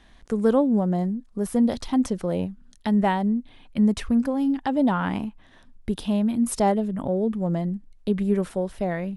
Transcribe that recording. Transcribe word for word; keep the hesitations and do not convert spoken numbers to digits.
The little woman listened attentively, and then, in the twinkling of an eye, became, instead of an old woman, a beautiful fairy.